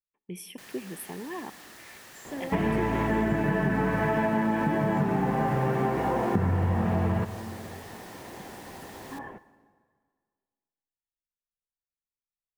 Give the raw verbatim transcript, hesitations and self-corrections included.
Mais surtout, je veux savoir, à qui demande? Ah!